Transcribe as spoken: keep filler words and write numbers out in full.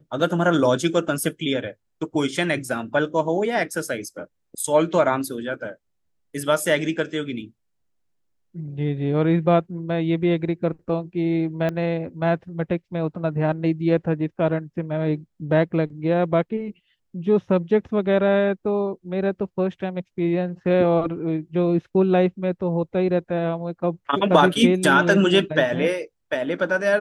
अगर तुम्हारा लॉजिक और कंसेप्ट क्लियर है तो क्वेश्चन एग्जाम्पल का हो या एक्सरसाइज का, सॉल्व तो आराम से हो जाता है। इस बात से एग्री करते हो कि नहीं? जी जी, और इस बात में मैं ये भी एग्री करता हूँ कि मैंने मैथमेटिक्स में उतना ध्यान नहीं दिया था, जिस कारण से मैं एक बैक लग गया। बाकी जो सब्जेक्ट्स वगैरह है तो मेरा तो फर्स्ट टाइम एक्सपीरियंस है, और जो स्कूल लाइफ में तो होता ही रहता है, हमें कब हाँ, कभी बाकी फेल नहीं जहां तक हुए मुझे स्कूल लाइफ में। पहले पहले पता था यार,